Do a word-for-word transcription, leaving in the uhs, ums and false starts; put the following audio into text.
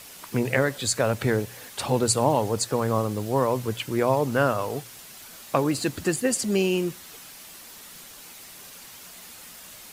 I mean, Eric just got up here and told us all what's going on in the world, which we all know. Are we, does this mean